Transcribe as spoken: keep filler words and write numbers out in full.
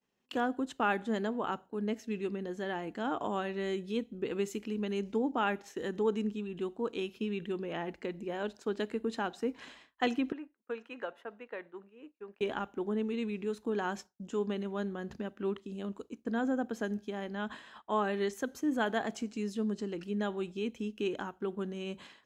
का कुछ पार्ट जो है ना वो आपको नेक्स्ट वीडियो में नज़र आएगा। और ये बेसिकली मैंने दो पार्ट्स दो दिन की वीडियो को एक ही वीडियो में ऐड कर दिया है और सोचा कि कुछ आपसे हल्की फुल्की गपशप भी कर दूंगी, क्योंकि आप लोगों ने मेरी वीडियोस को लास्ट जो मैंने वन मंथ में अपलोड की हैं उनको इतना ज़्यादा पसंद किया है ना। और सबसे ज़्यादा अच्छी चीज़ जो मुझे लगी ना वो ये थी कि आप लोगों ने